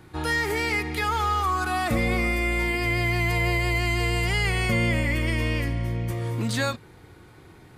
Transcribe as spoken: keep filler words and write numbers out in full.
क्यों रही जब